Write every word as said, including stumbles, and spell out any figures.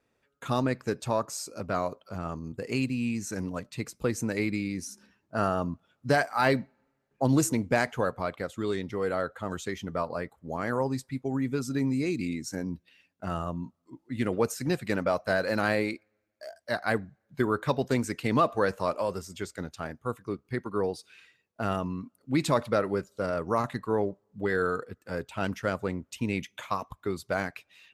comic that talks about um, the eighties and like takes place in the eighties. Um, that I, on listening back to our podcast, really enjoyed our conversation about like, why are all these people revisiting the eighties? And, um, you know, what's significant about that? And I, I, there were a couple things that came up where I thought, oh, this is just going to tie in perfectly with Paper Girls. Um, we talked about it with uh, Rocket Girl, where a, a time traveling teenage cop goes back